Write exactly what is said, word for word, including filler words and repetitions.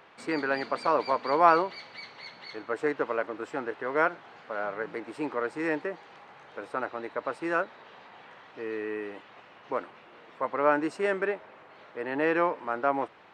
diciembre del año pasado fue aprobado el proyecto para la construcción de este hogar para veinticinco residentes, personas con discapacidad. Eh, bueno, fue aprobado en diciembre, en enero mandamos